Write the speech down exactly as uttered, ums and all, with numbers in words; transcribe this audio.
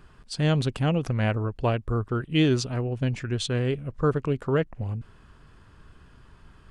Sam's account of the matter, replied Perker, is, I will venture to say, a perfectly correct one.